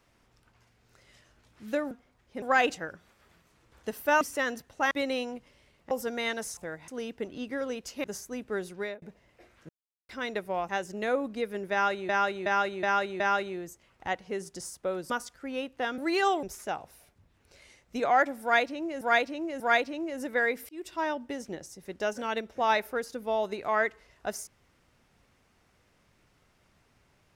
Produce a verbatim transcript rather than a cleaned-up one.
The writer, the fellow sends spinning, tells a man asleep and eagerly takes the sleeper's rib. That kind of author has no given value, value, value, value, values at his disposal. Must create them real himself. The art of writing is writing is writing is a very futile business if it does not imply, first of all, the art of